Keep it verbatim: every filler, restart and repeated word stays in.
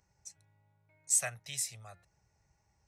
Santísima